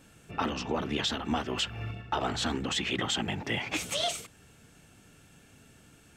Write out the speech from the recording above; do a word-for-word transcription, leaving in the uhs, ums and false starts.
a los guardias armados avanzando sigilosamente. ¡Sí!